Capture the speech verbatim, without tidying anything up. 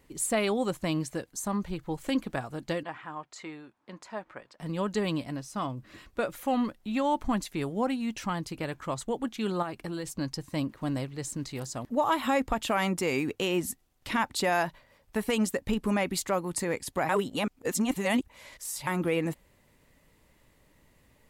say all the things that some people think about that don't know how to interpret, and you're doing it in a song. But from your point of view, what are you trying to get across? What would you like a listener to think when they've listened to your song? What I hope I try and do is capture the things that people maybe struggle to express. It's angry and